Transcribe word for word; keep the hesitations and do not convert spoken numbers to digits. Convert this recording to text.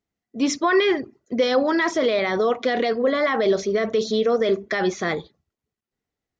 Dispone de un acelerador que regula la velocidad de giro del cabezal.